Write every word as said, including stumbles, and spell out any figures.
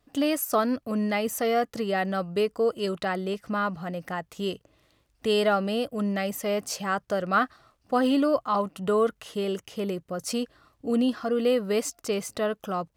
ले सन् उन्नाइस सय त्रियानब्बेको एउटा लेखमा भनेका थिए, तेह्र मे उन्नाइस सय छ्यात्तरमा पहिलो आउटडोर खेल खेलेपछि उनीहरूले वेस्टचेस्टर क्लबको